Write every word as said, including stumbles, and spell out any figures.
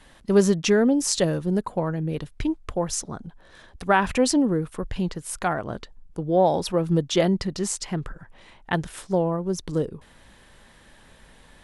There was a German stove in the corner made of pink porcelain. The rafters and roof were painted scarlet, the walls were of magenta distemper, and the floor was blue.